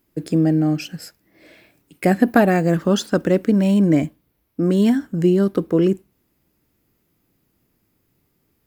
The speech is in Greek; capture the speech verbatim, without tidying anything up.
το κείμενό σας. Η κάθε παράγραφος θα πρέπει να είναι μία, δύο, το πολύ